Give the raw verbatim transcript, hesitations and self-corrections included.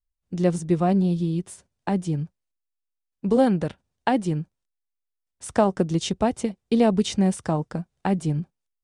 Для взбивания яиц – один. Блендер – один. Скалка для чапати или обычная скалка – один.